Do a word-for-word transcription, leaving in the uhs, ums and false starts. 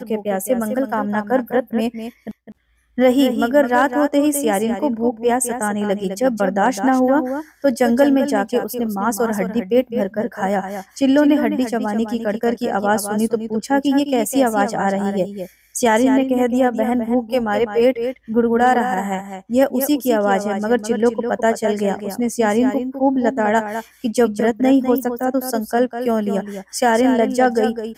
भूखे प्यासे मंगल कामना कर व्रत में रही, मगर रात होते ही सियारिन को भूख प्यास सताने लगी। जब बर्दाश्त न हुआ तो जंगल में जाके उसने मांस और हड्डी पेट भर कर खाया। चिल्लों ने हड्डी चबाने की कड़कर की आवाज सुनी तो पूछा कि ये कैसी आवाज आ रही है। सियारिन ने कह दिया, बहन भूख के मारे पेट गुड़गुड़ा रहा है, यह उसी की आवाज है। मगर चिल्लों को पता चल गया। उसने सियारिन को खूब लताड़ा कि जब व्रत नहीं हो सकता तो संकल्प क्यों लिया। सियारिन लज्जा गई